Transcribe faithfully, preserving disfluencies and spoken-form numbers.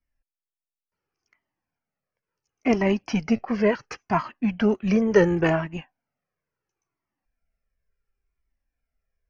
Elle a été découverte par Udo Lindenberg.